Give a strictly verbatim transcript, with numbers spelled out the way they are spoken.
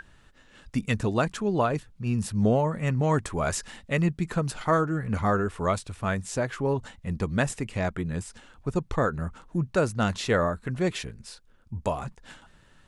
The intellectual life means more and more to us, and it becomes harder and harder for us to find sexual and domestic happiness with a partner who does not share our convictions. But